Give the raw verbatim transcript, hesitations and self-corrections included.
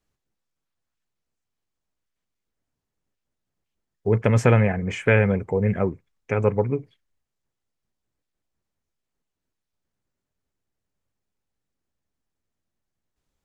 وانت مثلا يعني مش فاهم القوانين قوي، تقدر برضو؟